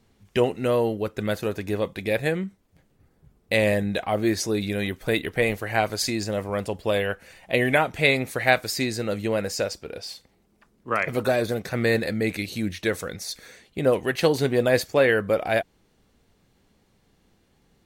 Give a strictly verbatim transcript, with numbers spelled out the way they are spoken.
don't know what the Mets would have to give up to get him. And obviously, you know, you're play, you're paying for half a season of a rental player, and you're not paying for half a season of Yoenis Cespedes. Right. If a guy is going to come in and make a huge difference. You know, Rich Hill's going to be a nice player, but I